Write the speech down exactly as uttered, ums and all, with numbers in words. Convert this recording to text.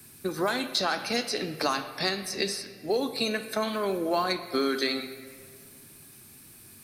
A white jacket and black pants is walking in front of a white building.